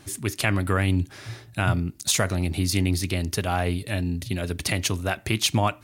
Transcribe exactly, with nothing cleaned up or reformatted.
With Cameron Green um, struggling in his innings again today, and you know the potential that, that pitch might